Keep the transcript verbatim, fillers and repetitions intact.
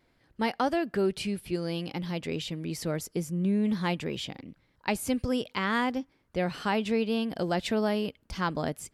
My other go-to fueling and hydration resource is Nuun Hydration. I simply add their hydrating electrolyte tablets